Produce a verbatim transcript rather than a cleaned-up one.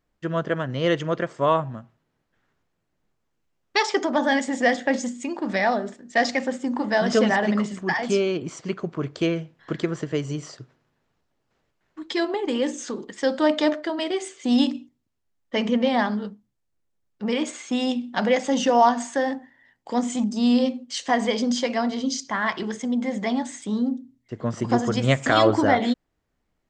de uma outra maneira, de uma outra forma. Você acha que eu tô passando necessidade por causa de cinco velas? Você acha que essas cinco velas Então tiraram a minha explica o necessidade? porquê, explica o porquê, por que você fez isso. Porque eu mereço. Se eu tô aqui é porque eu mereci. Tá entendendo? Eu mereci abrir essa jossa, conseguir fazer a gente chegar onde a gente tá. E você me desdenha assim, Você por conseguiu causa por de minha cinco causa. velhinhos.